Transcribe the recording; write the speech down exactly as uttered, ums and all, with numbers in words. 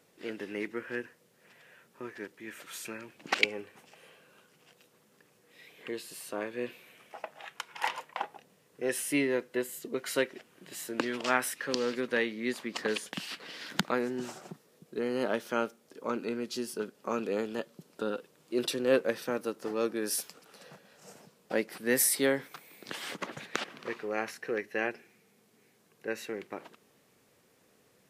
in the neighborhood. Oh, look at that beautiful snow. And here's the side of it. And see that this looks like this is the new Lasco logo that I used, because on the internet I found on images of on the internet the internet I found that the logo is like this here, like Lasco, like that. That's where I bought.